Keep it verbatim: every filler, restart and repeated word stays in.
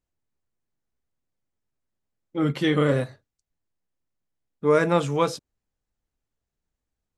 Ok, ouais. Ouais, non, je vois.